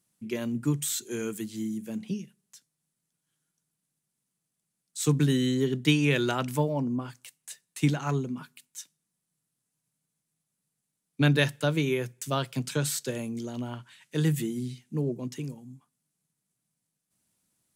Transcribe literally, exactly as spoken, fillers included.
egen gudsövergivenhet, så blir delad vanmakt till allmakt. Men detta vet varken trösteänglarna eller vi någonting om.